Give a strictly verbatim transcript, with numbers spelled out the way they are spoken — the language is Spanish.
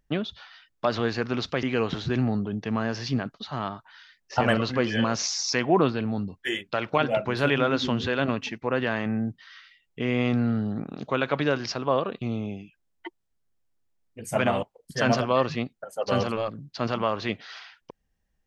años, pasó de ser de los países peligrosos del mundo en tema de asesinatos a A ser de los mejor países más video. seguros del mundo. Sí, Tal cual, tú claro, puedes eso es salir a las once de la muy... noche por allá en, en ¿cuál es la capital de El Salvador? Eh, El bueno, Salvador, se San llama Salvador, también. sí. El San Salvador, sí. Salvador, San Salvador, sí.